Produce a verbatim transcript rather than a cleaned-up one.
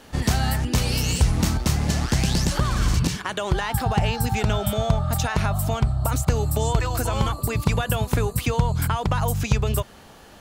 I don't like how I ain't with you no more. I try to have fun, but I'm still bored. Cause I'm not with you, I don't feel pure. I'll battle for you and go